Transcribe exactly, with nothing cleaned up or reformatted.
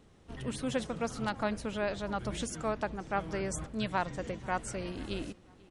Usłyszeć po prostu na końcu, że, że no to wszystko tak naprawdę jest niewarte tej pracy i, i